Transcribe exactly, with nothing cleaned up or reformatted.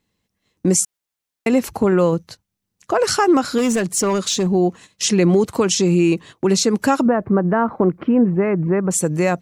אלף קולות. כל אחד מכריז על צורך שהוא שלמות כלשהי, ולשם כך בהתמדה חונקים זה את זה בשדה